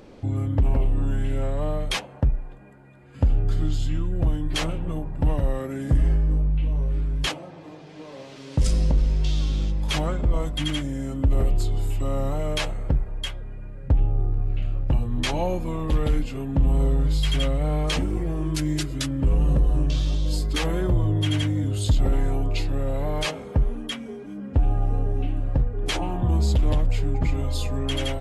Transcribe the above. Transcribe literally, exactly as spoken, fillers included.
Cause you ain't got nobody quite like me, and that's a fact. I'm all the rage, I'm very sad. You don't even know. Stay with me, you stay on track. Mama's got you, just relax.